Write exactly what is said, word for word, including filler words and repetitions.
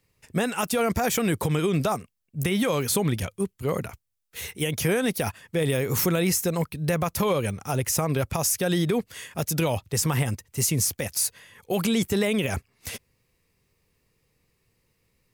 Men att Göran Persson nu kommer undan, det gör somliga upprörda. I en krönika väljer journalisten och debattören Alexandra Pascalido att dra det som har hänt till sin spets och lite längre.